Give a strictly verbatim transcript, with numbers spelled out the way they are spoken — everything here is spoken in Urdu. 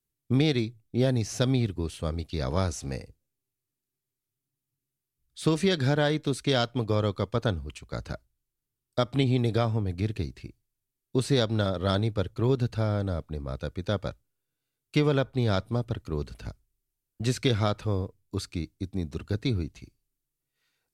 میری یعنی سمیر گوسوامی کی آواز میں۔ صوفیہ گھر آئی تو اس کے آتم گورو کا پتن ہو چکا تھا، اپنی ہی نگاہوں میں گر گئی تھی۔ اسے اب نہ رانی پر کرودھ تھا نہ اپنے ماتا پتا پر، کیول اپنی آتما پر کرودھ تھا، جس کے ہاتھوں اس کی اتنی درگتی ہوئی تھی۔